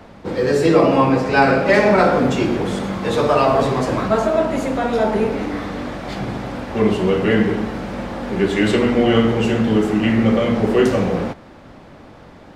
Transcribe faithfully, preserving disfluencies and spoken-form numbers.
Es decir, vamos a mezclar hembras con chicos. Eso para la próxima semana. ¿Vas a participar en la trivia? Bueno, eso depende. Porque si ese mismo día del concierto de Filipe Natán Profeta, no.